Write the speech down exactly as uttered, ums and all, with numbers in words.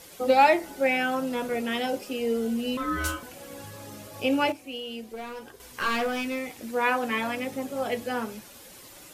Guard Brown, number nine oh two, N Y C, brown eyeliner, brow and eyeliner pencil. It's, um,